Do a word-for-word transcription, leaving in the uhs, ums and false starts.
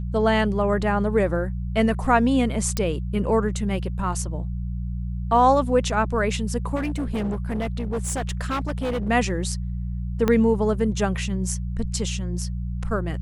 the land lower down the river, and the Crimean estate in order to make it possible. All of which operations, according to him, were connected with such complicated measures, the removal of injunctions, petitions, permits.